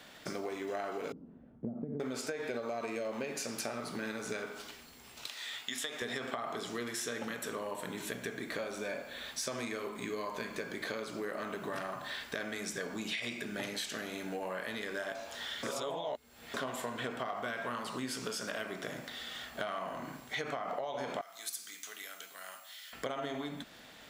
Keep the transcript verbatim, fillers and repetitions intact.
and the way you ride with it. The mistake that a lot of y'all make sometimes, man, is that you think that hip-hop is really segmented off, and you think that because that, some of you, you all think that because we're underground, that means that we hate the mainstream or any of that. So come from hip-hop backgrounds, we used to listen to everything. Um, hip-hop, all hip-hop used to be pretty underground. But I mean, we